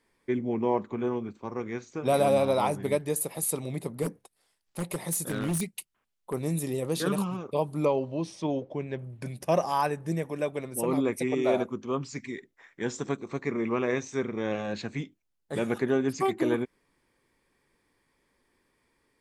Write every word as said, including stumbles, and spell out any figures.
فيلم ونقعد كلنا ونتفرج يا اسطى، لا يا لا لا لا لا، نهار عايز ابيض. بجد يس الحصه المميته بجد. فاكر حصه آه. الميوزك؟ كنا ننزل يا باشا يا ناخد نهار. الطبلة وبص، وكنا بنطرقع على الدنيا كلها، وكنا بنسمع بقول لك المدرسة ايه، انا كلها. كنت بمسك يا اسطى، فاكر فاكر الولا ياسر آه، شفيق، لما كان يقعد يمسك الكلارينيت.